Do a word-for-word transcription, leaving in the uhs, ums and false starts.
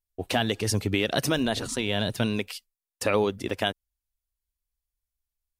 وكان لك اسم كبير. أتمنى شخصيا أتمنى أنك تعود إذا كانت